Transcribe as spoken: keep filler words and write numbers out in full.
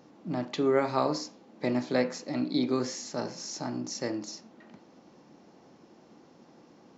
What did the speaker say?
Natura House Panaflex and Ego Sunsense